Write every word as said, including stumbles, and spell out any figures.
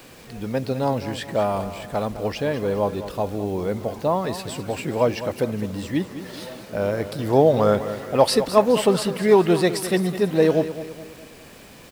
De maintenant jusqu'à jusqu'à l'an prochain, il va y avoir des travaux importants et ça se poursuivra jusqu'à fin deux mille dix-huit. Euh, qui vont. Euh... Alors ces travaux sont situés aux deux extrémités de l'aéroport.